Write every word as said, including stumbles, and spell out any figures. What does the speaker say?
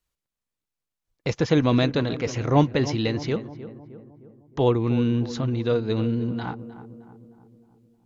Este es el momento en el que se rompe el silencio por un sonido de una